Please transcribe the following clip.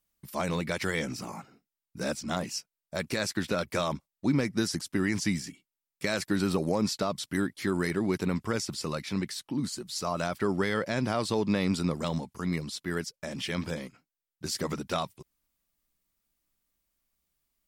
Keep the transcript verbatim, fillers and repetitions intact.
you finally got your hands on. That's nice. At Caskers dot com, we make this experience easy. Caskers is a one-stop spirit curator with an impressive selection of exclusive, sought-after, rare, and household names in the realm of premium spirits and champagne. Discover the top